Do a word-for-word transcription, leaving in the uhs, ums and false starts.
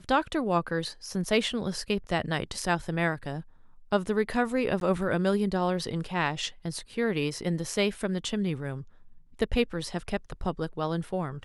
Of Doctor Walker's sensational escape that night to South America, of the recovery of over a million dollars in cash and securities in the safe from the chimney room, the papers have kept the public well informed.